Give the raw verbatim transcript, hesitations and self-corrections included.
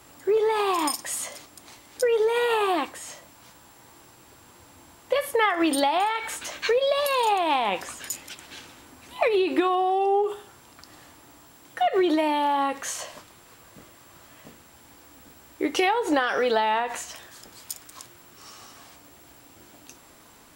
Relax. Relax. That's not relaxed. Relax. There you go. Good, relax. Your tail's not relaxed.